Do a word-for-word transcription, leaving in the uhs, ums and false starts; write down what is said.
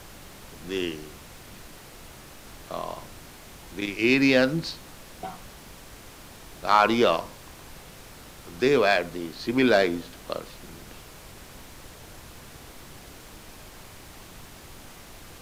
the uh, the Aryans, the Arya, they were the civilized persons.